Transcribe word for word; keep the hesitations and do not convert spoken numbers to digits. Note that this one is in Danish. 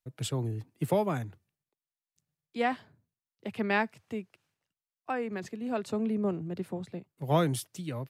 besunget i forvejen. Ja, jeg kan mærke, det... Øj, man skal lige holde tungen lige i munden med det forslag. Røgen stiger op.